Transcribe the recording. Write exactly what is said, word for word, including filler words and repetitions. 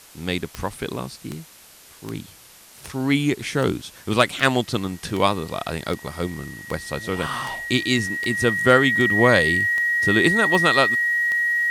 made a profit last year? Three. Three shows. It was like Hamilton and two others, like I think Oklahoma and West Side Story. Wow. It is. It's a very good way to. Isn't that? Wasn't that like?